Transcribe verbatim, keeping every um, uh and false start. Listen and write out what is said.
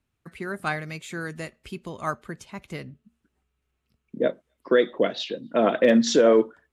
purifier to make sure that people are protected? Yep. Great question. Uh, and so